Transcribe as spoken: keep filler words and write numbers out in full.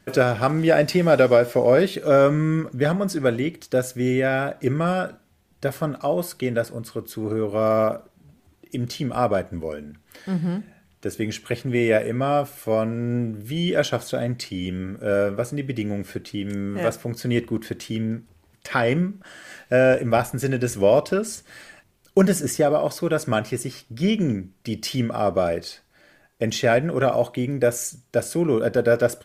Da haben wir ein Thema dabei für euch. Ähm, wir haben uns überlegt, dass wir ja immer davon ausgehen, dass unsere Zuhörer im Team arbeiten wollen. Mhm. Deswegen sprechen wir ja immer von, wie erschaffst du ein Team? Äh, was sind die Bedingungen für Team? Ja. Was funktioniert gut für Team? Time, äh, im wahrsten Sinne des Wortes. Und es ist ja aber auch so, dass manche sich gegen die Teamarbeit entscheiden oder auch gegen das, das Solo, äh, das